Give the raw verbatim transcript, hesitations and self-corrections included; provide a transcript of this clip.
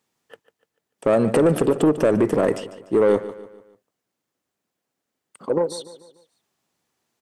فهنتكلم في اللابتوب بتاع البيت العادي، ايه رأيك؟ خلاص.